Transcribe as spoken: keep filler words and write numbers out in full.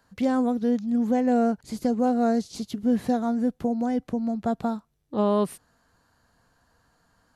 bien avoir de nouvelles, euh, c'est savoir euh, si tu peux faire un vœu pour moi et pour mon papa. Oh,